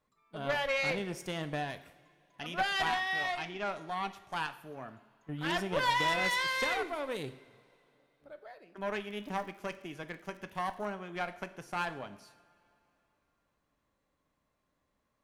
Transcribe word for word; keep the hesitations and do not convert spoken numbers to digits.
Uh, ready. I need to stand back. I need ready. a platform. I need a launch platform. You're using I'm a desk. Shut up, Obi. But I'm ready. Moto, you need to help me click these. I'm gonna click the top one, and we gotta click the side ones.